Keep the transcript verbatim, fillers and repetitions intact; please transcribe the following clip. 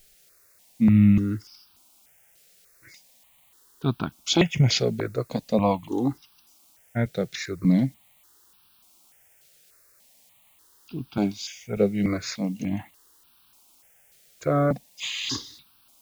Hmm. To tak, przejdźmy sobie do katalogu. Etap siódmy. Tutaj zrobimy sobie tak.